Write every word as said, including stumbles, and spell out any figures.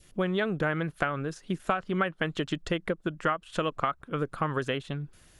When young Diamond found this, he thought he might venture to take up the dropped shuttlecock of the conversation.